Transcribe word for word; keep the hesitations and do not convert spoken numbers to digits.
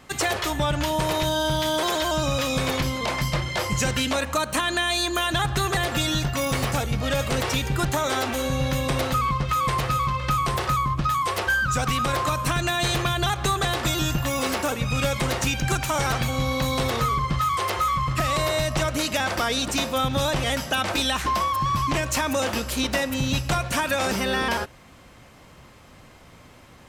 তোমার যদি মোর কথা নাই মান তুমি বিলকুল থরি বুড়ো চিটকু থামু যদি মোর কথা নাই মান তুমি বিলকুল ধরি বুড়ো চিটকু থামু হে যদি গা পাই জীব মোর এন্তা পিলা নেছা মোর রুখি দেমি কথা রহেলা।